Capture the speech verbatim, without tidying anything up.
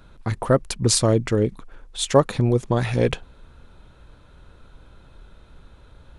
I crept beside Drake, struck him with my head.